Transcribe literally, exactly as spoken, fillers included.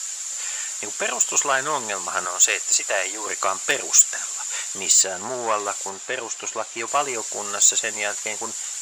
Niin perustuslain ongelmahan on se, että sitä ei juurikaan perustella missään muualla kuin perustuslaki jo valiokunnassa sen jälkeen, kun